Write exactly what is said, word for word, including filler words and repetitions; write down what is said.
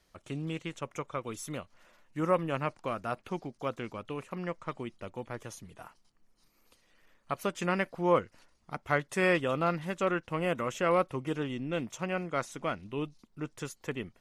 긴밀히 접촉하고 있으며 유럽연합과 나토 국가들과도 협력하고 있다고 밝혔습니다. 앞서 지난해 구월 발트해 연안 해저를 통해 러시아와 독일을 잇는 천연가스관 노르트스트림